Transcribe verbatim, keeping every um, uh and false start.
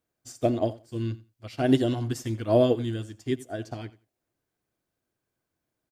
Ist dann auch so 'n wahrscheinlich auch noch 'n bisschen grauer Universitätsalltag.